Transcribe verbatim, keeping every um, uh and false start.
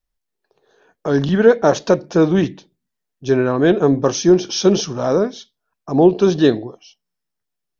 El llibre ha estat traduït, generalment en versions censurades, a moltes llengües.